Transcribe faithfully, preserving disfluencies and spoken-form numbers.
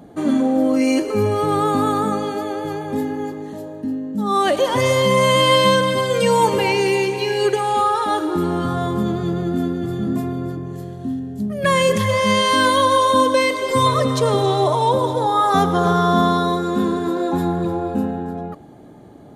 Mùi hương ôi em nhu mì như đóa hồng, nay theo bên ngõ chỗ hoa vàng.